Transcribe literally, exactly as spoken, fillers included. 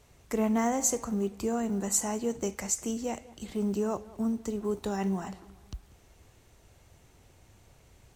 Granada se convirtió en vasallo de Castilla y rindió un tributo anual.